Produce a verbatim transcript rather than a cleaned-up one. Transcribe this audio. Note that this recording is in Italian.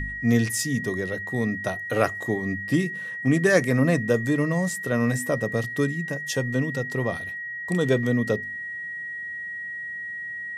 nel sito che racconta racconti, un'idea che non è davvero nostra, non è stata partorita, ci è venuta a trovare. Come vi è venuta a